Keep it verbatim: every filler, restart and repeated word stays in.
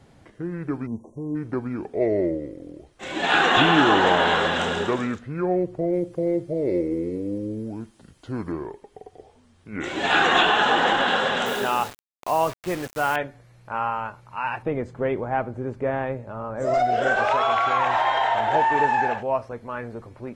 K W K W O. Here on W P O Po Po Po to the yeah. Nah, all kidding aside, uh, I think it's great what happened to this guy. Uh, everyone deserves a second chance. And hopefully he doesn't get a boss like mine who's a complete